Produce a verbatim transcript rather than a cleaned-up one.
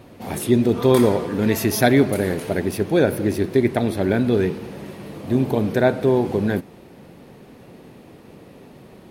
haciendo todo lo, lo necesario para, para que se pueda. Fíjese usted que estamos hablando de, de un contrato con una